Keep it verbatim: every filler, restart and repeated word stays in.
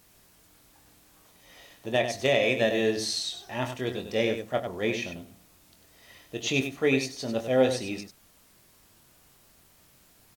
The next day, that is, after the day of preparation, the chief priests and the Pharisees